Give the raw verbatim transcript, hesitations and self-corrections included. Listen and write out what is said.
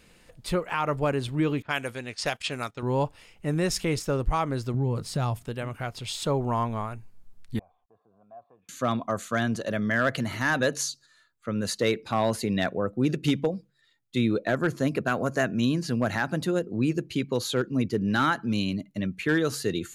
to out of what is really kind of an exception, not the rule. In this case, though, the problem is the rule itself. The Democrats are so wrong on. Yeah. This is a message from our friends at American Habits from the State Policy Network. We the people. Do you ever think about what that means and what happened to it? We the people certainly did not mean an imperial city